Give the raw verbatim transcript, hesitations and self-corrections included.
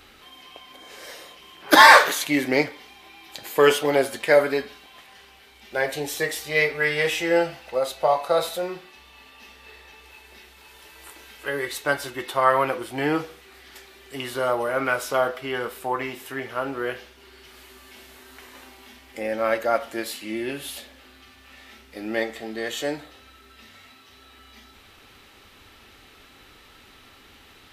Excuse me. First one is the coveted nineteen sixty-eight reissue Les Paul Custom. Very expensive guitar when it was new. These uh, were M S R P of forty-three hundred dollars, and I got this used in mint condition.